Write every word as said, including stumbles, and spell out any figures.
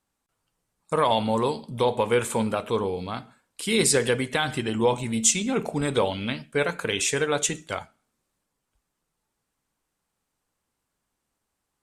Romolo, dopo aver fondato Roma, chiese agli abitanti dei luoghi vicini alcune donne per accrescere la città.